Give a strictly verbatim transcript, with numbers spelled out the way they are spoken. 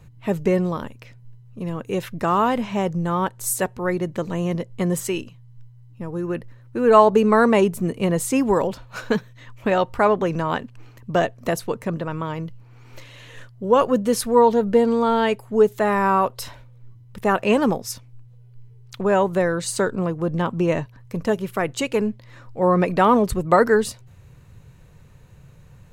have been like, you know, if God had not separated the land and the sea. You know, we would we would all be mermaids in, in a sea world. Well, probably not, but that's what come to my mind. What would this world have been like without without animals? Well, there certainly would not be a Kentucky Fried Chicken or a McDonald's with burgers.